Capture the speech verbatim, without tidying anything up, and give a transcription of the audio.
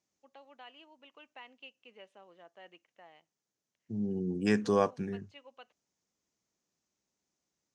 मोटा वो डालिए, वो बिल्कुल पैनकेक के जैसा हो जाता है, दिखता है। हम्म, ये तो तो आपने बच्चे को पता